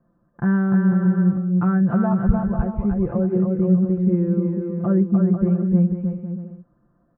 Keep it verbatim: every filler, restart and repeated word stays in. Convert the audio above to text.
Um, and a lot of people attribute all those things to other human beings.